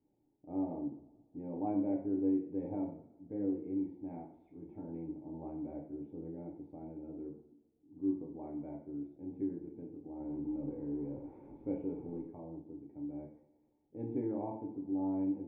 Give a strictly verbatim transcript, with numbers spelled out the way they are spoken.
Um, you know, linebacker, they, they have barely any snaps returning on linebackers, so they're going to have to sign another group of linebackers. Interior defensive line is another area, especially if Malik Collins doesn't come back. Interior offensive line is